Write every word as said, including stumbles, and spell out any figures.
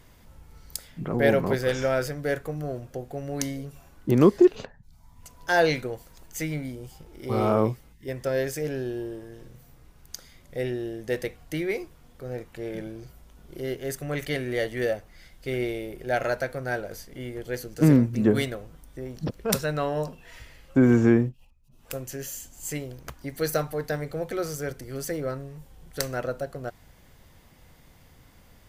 Raúl, pero pues no, él lo hacen ver como un poco muy... ¿Inútil? Algo, sí. Wow. Y, y entonces el, el detective con el que él, es como el que le ayuda, que la rata con alas, y resulta ser mm, un pingüino. Sí, o sea, no... Sí, sí, sí. Entonces, sí. Y pues tampoco, también como que los acertijos se iban, o sea, una rata con alas.